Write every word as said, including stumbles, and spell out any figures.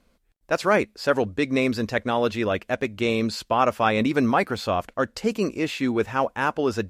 That's right. Several big names in technology like Epic Games, Spotify, and even Microsoft are taking issue with how Apple is